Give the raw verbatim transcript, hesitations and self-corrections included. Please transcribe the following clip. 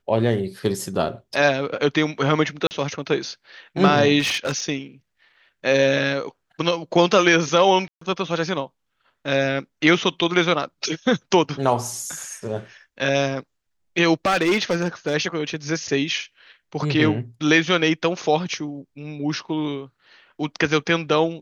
Olha aí, que felicidade. É, eu tenho realmente muita sorte quanto a isso. Uhum. Mas, assim, é, quando- quanto à lesão, eu não tenho tanta sorte assim, não. É, eu sou todo lesionado. Todo. Nossa. É, eu parei de fazer arco e flecha quando eu tinha dezesseis, porque eu Uhum. lesionei tão forte o, um músculo, o, quer dizer, o tendão